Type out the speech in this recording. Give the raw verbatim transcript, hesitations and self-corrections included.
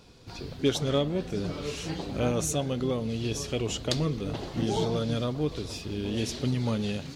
Успешной работы. Самое главное, есть хорошая команда, есть желание работать, есть понимание